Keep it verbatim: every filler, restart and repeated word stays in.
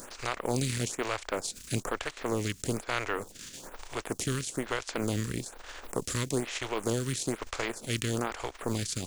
Not only has she left us, and particularly Prince Andrew, with the purest regrets and memories, but probably she will there receive a place I dare not hope for myself.